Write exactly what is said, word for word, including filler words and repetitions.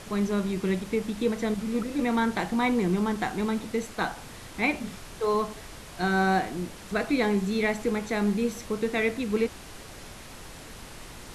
points of view. Kalau kita fikir macam dulu-dulu memang tak ke mana, memang tak, memang kita stuck, right? So uh, sebab tu yang Z rasa macam this phototherapy boleh